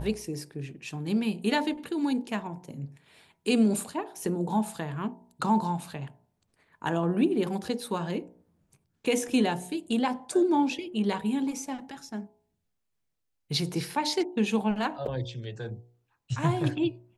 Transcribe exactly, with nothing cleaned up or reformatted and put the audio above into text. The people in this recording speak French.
que c'est ce que j'en aimais. Il avait pris au moins une quarantaine. Et mon frère, c'est mon grand frère, hein, grand-grand frère. Alors lui, il est rentré de soirée. Qu'est-ce qu'il a fait? Il a tout mangé, il n'a rien laissé à personne. J'étais fâchée ce jour-là. Ah ouais, tu m'étonnes. Ah, et,